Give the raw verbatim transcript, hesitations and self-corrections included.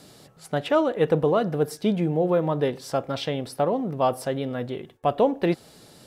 Сначала это была двадцатидюймовая модель с соотношением сторон двадцать один на девять, потом тридцать